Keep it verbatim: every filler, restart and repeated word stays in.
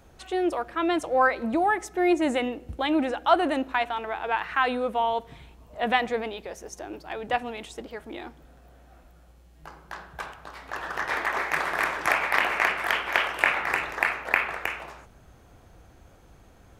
questions or comments or your experiences in languages other than Python about, about how you evolve event-driven ecosystems. I would definitely be interested to hear from you.